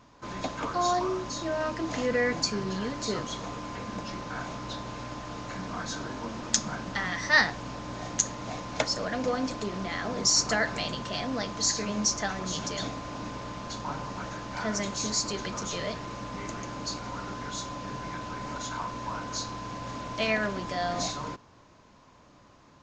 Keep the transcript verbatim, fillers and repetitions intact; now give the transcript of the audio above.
on your computer to YouTube. Uh-huh. So what I'm going to do now is start Manicam like the screen's telling me to, because I'm too stupid to do it. There we go.